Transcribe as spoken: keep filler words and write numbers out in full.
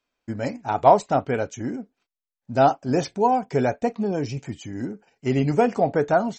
humains à basse température dans l'espoir que la technologie future et les nouvelles compétences